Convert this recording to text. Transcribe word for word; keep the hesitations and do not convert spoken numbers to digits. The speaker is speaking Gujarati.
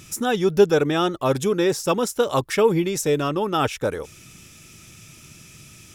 ના યુદ્ધ દરમિયાન અર્જુને સમસ્ત અક્ષૌહિણી સેનાનો નાશ કર્યો.